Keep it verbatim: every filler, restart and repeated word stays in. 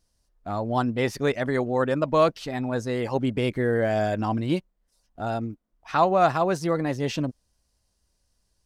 uh, won basically every award in the book, and was a Hobey Baker uh, nominee. Um, how uh, how is the organization